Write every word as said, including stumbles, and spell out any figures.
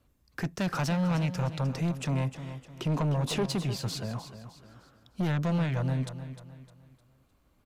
그때 가장 많이 들었던 테이프 중에 김건모 칠 집이 있었어요. 이 앨범을 여는